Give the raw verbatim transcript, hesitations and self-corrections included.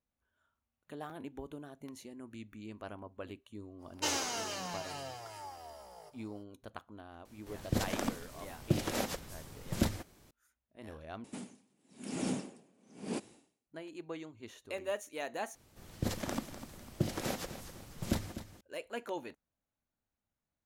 Kailangan iboto natin si ano, B B M para mabalik yung ano, yung parang yung tatak na you were the tiger of yeah. Asia. Anyway, I'm naiiba yung history. And that's yeah, that's like like COVID.